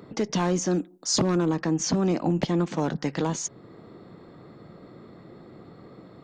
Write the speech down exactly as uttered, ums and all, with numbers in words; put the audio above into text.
Tyson suona la canzone un pianoforte classico